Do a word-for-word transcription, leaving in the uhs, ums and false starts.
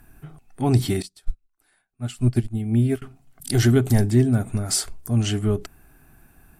Он есть. Наш внутренний мир живет не отдельно от нас. Он живет